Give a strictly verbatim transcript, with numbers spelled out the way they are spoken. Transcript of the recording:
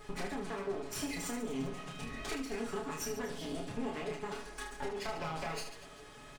执政大陆七十三年，政权合法性问题越来越大。